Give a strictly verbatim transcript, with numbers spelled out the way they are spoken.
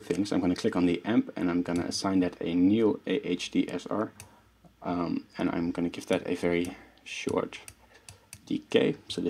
things. I'm going to click on the amp and I'm going to assign that a new A H D S R, um, and I'm going to give that a very short decay. So this